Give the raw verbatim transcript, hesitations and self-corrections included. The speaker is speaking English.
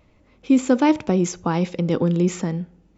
He is survived by his wife and their only son.